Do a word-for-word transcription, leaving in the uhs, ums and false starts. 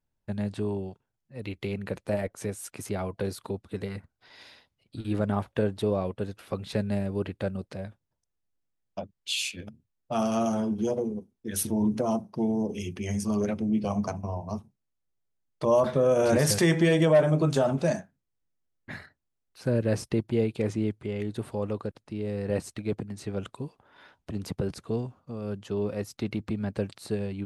है जो रिटेन करता है एक्सेस किसी आउटर स्कोप के लिए, इवन आफ्टर जो आउटर फंक्शन है वो रिटर्न होता है। अच्छा। आ, यार इस रोल पे आपको एपीआई वगैरह पे भी काम करना होगा, तो आप जी रेस्ट सर। एपीआई के बारे में कुछ जानते हैं? सर रेस्ट एपीआई कैसी एपीआई जो फॉलो करती है रेस्ट के प्रिंसिपल को प्रिंसिपल्स को, अ, जो H T T P methods